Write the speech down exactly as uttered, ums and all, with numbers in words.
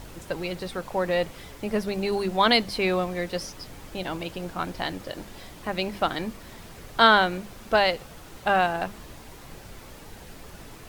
that we had just recorded because we knew we wanted to, and we were just, you know, making content and having fun. Um, but uh,